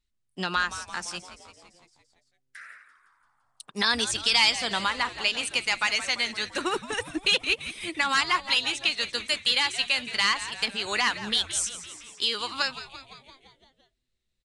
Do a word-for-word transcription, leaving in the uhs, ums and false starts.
Nomás, así. No, ni siquiera eso, nomás las playlists que te aparecen en YouTube. Sí, nomás las playlists que YouTube te tira, así que entras y te figura mix. Y vos,